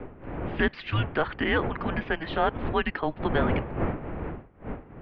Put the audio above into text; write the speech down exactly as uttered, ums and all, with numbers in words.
Selbst schuld, dachte er und konnte seine Schadenfreude kaum verbergen.